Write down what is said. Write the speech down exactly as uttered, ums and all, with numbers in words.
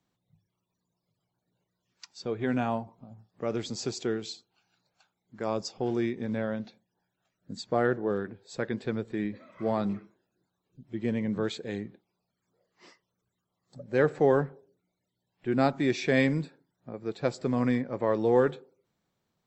So here now, uh, brothers and sisters, God's holy, inerrant, inspired word, Second Timothy one, beginning in verse eight. Therefore, do not be ashamed of the testimony of our Lord,